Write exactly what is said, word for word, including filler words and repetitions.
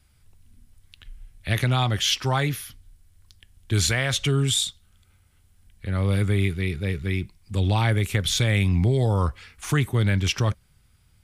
economic strife, disasters. You know, the the the the the, the lie they kept saying, more frequent and destructive